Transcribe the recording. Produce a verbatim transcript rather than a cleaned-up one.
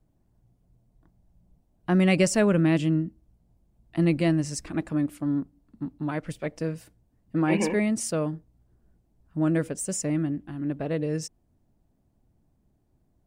I mean, I guess I would imagine, and again, this is kind of coming from my perspective and my mm-hmm. experience, so I wonder if it's the same, and I'm going to bet it is.